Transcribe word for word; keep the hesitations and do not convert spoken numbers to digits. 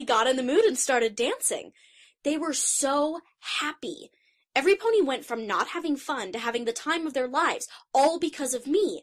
got in the mood and started dancing. They were so happy. Every pony went from not having fun to having the time of their lives, all because of me.